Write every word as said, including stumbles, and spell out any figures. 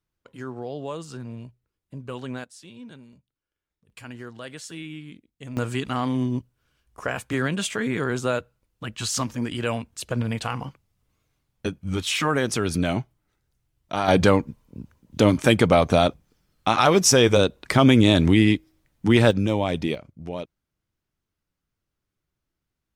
what your role was in, in building that scene and kind of your legacy in the Vietnam craft beer industry, or is that like just something that you don't spend any time on? The short answer is no. I don't don't think about that. I would say that coming in, we we had no idea what